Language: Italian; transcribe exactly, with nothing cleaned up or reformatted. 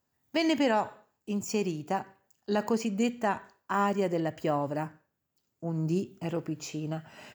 Venne però inserita la cosiddetta aria della piovra. Un dì ero piccina,